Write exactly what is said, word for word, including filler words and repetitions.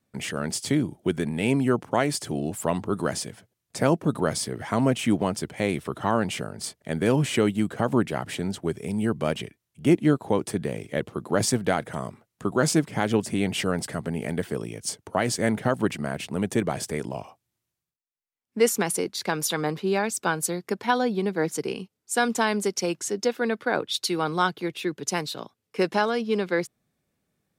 insurance too with the Name Your Price tool from Progressive. Tell Progressive how much you want to pay for car insurance, and they'll show you coverage options within your budget. Get your quote today at Progressive dot com. Progressive Casualty Insurance Company and Affiliates. Price and coverage match limited by state law. This message comes from N P R sponsor Capella University. Sometimes it takes a different approach to unlock your true potential. Capella University.